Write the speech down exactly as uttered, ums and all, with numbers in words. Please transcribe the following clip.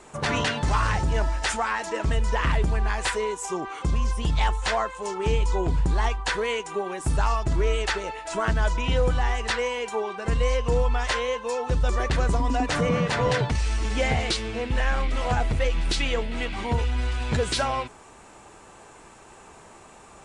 B Y M, try them and die when I say so. Weezy F four for ego, like Prego, it's all gravy. Tryna build like Lego, then a Lego my ego with the breakfast on the table. Yeah, and I don't know how fake feel, nigga, cause all